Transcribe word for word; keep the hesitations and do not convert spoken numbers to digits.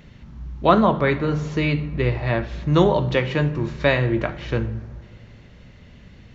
one operator said they have no objection to fare reduction